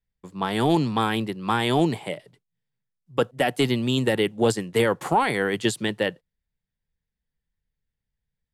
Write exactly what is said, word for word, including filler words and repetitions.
of my own mind in my own head. But that didn't mean that it wasn't there prior. It just meant that